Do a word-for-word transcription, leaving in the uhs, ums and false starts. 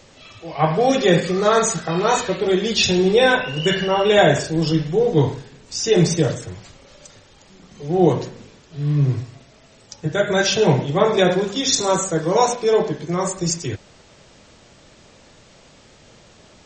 о Боге, о финансах, о нас, который лично меня вдохновляет служить Богу всем сердцем. Вот. Итак, начнем. Евангелие от Луки, шестнадцатая глава, с первого по пятнадцатый стих.